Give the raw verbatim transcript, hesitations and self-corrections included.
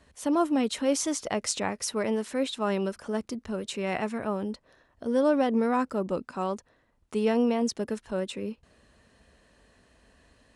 Some of my choicest extracts were in the first volume of collected poetry I ever owned, a little red Morocco book called The Young Man's Book of Poetry.